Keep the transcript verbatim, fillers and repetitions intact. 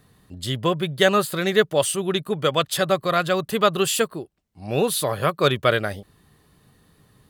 ଜୀବବିଜ୍ଞାନ ଶ୍ରେଣୀରେ ପଶୁଗୁଡ଼ିକୁ ବ୍ୟବଚ୍ଛେଦ କରାଯାଉଥିବା ଦୃଶ୍ୟକୁ ମୁଁ ସହ୍ୟ କରିପାରେ ନାହିଁ।